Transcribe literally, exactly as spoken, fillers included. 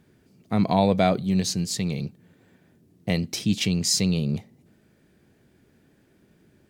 I'm all about unison singing and teaching singing.